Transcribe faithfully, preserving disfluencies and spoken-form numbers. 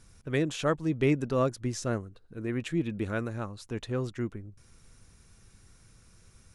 The man sharply bade the dogs be silent, and they retreated behind the house, their tails drooping.